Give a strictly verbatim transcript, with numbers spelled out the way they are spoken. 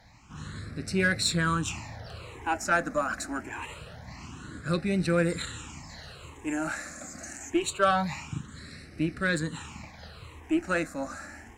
the T R X Challenge outside the box workout. I hope you enjoyed it. You know, be strong, be present, be playful,